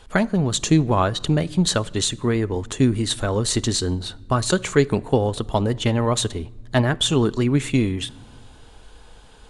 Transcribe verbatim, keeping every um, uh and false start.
Franklin was too wise to make himself disagreeable to his fellow citizens by such frequent calls upon their generosity, and absolutely refused.